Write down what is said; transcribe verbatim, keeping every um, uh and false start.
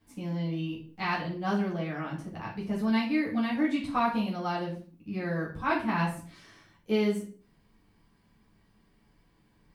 It's gonna add another layer onto that. Because when I hear, when I heard you talking in a lot of your podcasts, is